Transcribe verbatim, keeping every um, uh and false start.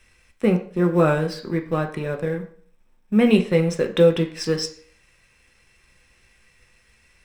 "Think there was," replied the other. "Many things that don't exist